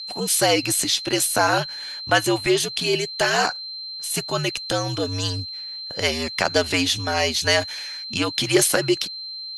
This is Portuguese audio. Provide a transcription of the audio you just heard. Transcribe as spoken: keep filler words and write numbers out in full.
consegue se expressar, mas eu vejo que ele está se conectando a mim, é, cada vez mais, né? E eu queria saber que